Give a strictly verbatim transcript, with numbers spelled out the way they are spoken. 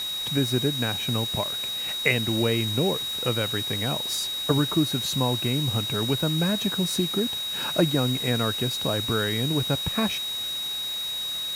visited national park, and way north of everything else. A reclusive small game hunter with a magical secret, a young anarchist librarian with a passion